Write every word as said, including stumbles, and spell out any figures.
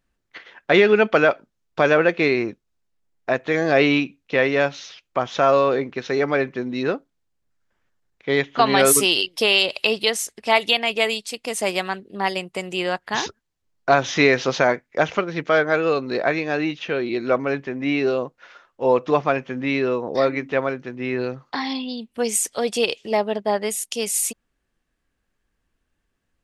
¿Hay alguna pala- palabra que ah, tengan ahí que hayas pasado en que se haya malentendido? ¿Que hayas ¿Cómo tenido algún... así? Que ellos, que alguien haya dicho y que se haya man- malentendido acá. s- Así es, o sea, ¿has participado en algo donde alguien ha dicho y lo ha malentendido? ¿O tú has malentendido? ¿O alguien te ha malentendido? Ay, pues oye, la verdad es que sí.